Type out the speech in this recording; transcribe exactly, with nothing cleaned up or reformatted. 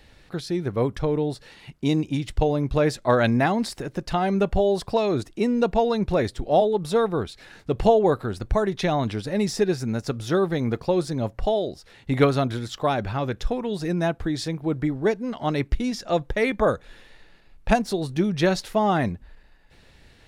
The vote totals in each polling place are announced at the time the polls closed in the polling place to all observers, the poll workers, the party challengers, any citizen that's observing the closing of polls. He goes on to describe how the totals in that precinct would be written on a piece of paper. Pencils do just fine.